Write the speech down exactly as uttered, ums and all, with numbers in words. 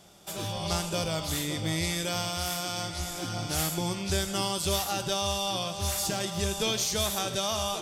من دارم میمیرم نمونده ناز و ادا سید الشهدا.